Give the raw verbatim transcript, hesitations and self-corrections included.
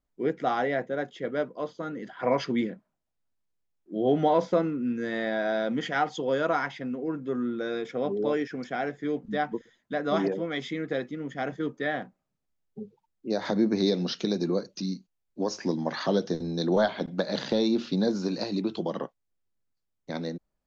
ويطلع عليها ثلاث شباب اصلا يتحرشوا بيها، وهم اصلا مش عيال صغيره عشان نقول دول شباب طايش ومش عارف ايه وبتاع، لا ده واحد فيهم عشرين وثلاثين ومش عارف ايه وبتاع. يا حبيبي هي المشكله دلوقتي واصله لمرحله ان الواحد بقى خايف ينزل اهل بيته بره. يعني